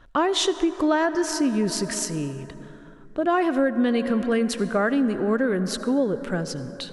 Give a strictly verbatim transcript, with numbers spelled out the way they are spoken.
I should be glad to see you succeed, but I have heard many complaints regarding the order in school at present.